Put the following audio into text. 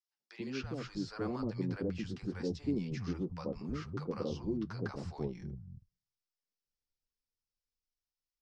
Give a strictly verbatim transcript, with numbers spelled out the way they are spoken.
Перемешавшись с ароматами тропических растений и чужих подмышек, образуют какофонию.